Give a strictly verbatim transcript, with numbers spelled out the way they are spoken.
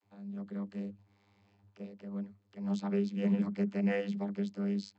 Yo creo que, que, que, bueno, que no sabéis bien lo que tenéis porque esto es